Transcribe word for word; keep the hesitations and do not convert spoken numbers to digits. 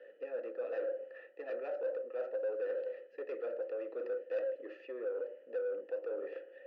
Yeah, they got like they have glass bottle glass bottles there. So you take glass bottle, you go to the tap, you fill your the bottle with